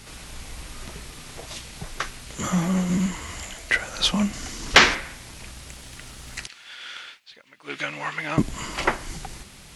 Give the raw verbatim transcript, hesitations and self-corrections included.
Um, try this one. Just got my glue gun warming up.